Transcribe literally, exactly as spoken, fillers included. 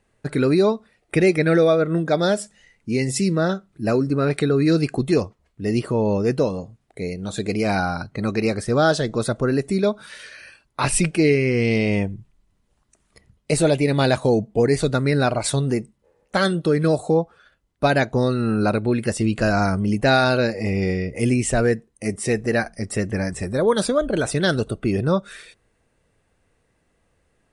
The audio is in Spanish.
que lo vio, cree que no lo va a ver nunca más y encima, la última vez que lo vio, discutió. Le dijo de todo, que no se quería, que no quería que se vaya y cosas por el estilo. Así que eso la tiene mala Hope. Por eso también la razón de tanto enojo para con la República Cívica Militar, eh, Elizabeth, etcétera, etcétera, etcétera. Bueno, se van relacionando estos pibes, ¿no?